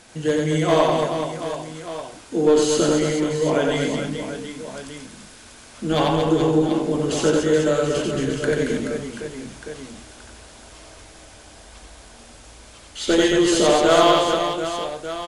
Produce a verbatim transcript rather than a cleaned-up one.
جميعا هو السميع العليم نحمده ونصلي على رسوله الكريم سيد السادات